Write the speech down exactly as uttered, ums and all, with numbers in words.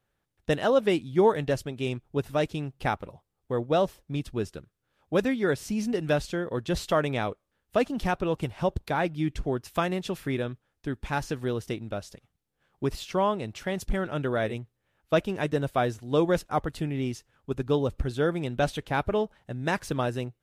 Then elevate your investment game with Viking Capital, where wealth meets wisdom. Whether you're a seasoned investor or just starting out, Viking Capital can help guide you towards financial freedom through passive real estate investing. With strong and transparent underwriting, Viking identifies low-risk opportunities with the goal of preserving investor capital and maximizing